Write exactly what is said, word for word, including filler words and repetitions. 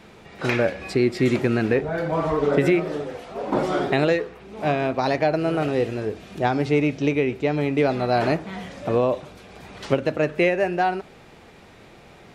നമ്മുടെ ചേച്ചി ഇരിക്കുന്നുണ്ട്. ചേച്ചി, ഞങ്ങൾ പാലക്കാട് നിന്നാണ് വരുന്നത്. രാമശ്ശേരി ഇഡ്ഡലി കഴിക്കാൻ വേണ്ടി വന്നതാണ്. അപ്പോൾ ഇവിടുത്തെ പ്രത്യേകത എന്താണെന്ന്